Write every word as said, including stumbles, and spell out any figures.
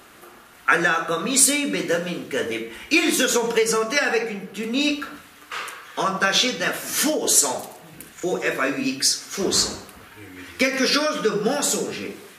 Ils se sont présentés avec une tunique entachée d'un faux sang. O F A U X, faux sang. Quelque chose de mensonger.